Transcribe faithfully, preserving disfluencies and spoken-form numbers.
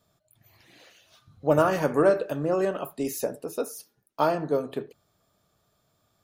When I have read a million of these sentences, I am going to